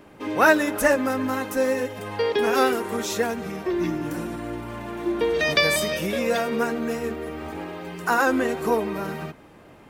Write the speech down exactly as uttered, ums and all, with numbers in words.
Walitema mate na kushangilia, nikasikia maneno amekoma.